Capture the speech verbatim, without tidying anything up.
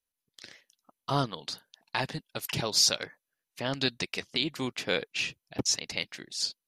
Arnold, Abbot of Kelso, founded the cathedral church at Saint Andrews.